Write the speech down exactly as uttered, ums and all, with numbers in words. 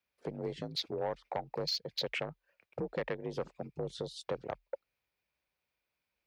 Invasions, wars, conquests, et cetera, two categories of composers developed.